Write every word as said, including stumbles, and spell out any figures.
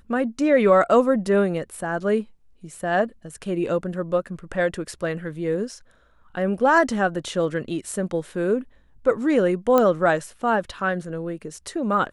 "My dear, you are overdoing it, sadly," he said, as Katy opened her book and prepared to explain her views. "I am glad to have the children eat simple food, but really boiled rice five times in a week is too much."